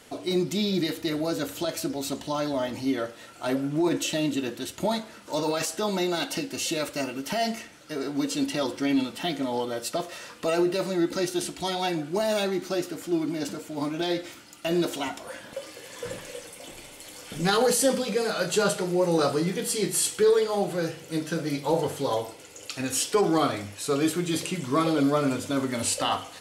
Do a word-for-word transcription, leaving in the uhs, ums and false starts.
Indeed, if there was a flexible supply line here, I would change it at this point, although I still may not take the shaft out of the tank, which entails draining the tank and all of that stuff, but I would definitely replace the supply line when I replace the Fluidmaster four hundred A and the flapper. Now we're simply going to adjust the water level. You can see it's spilling over into the overflow, and it's still running, so this would just keep running and running. It's never going to stop.